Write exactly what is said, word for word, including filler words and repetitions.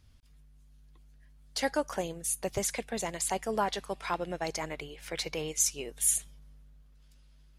Turkle claims that this could present a psychological problem of identity for today's youths.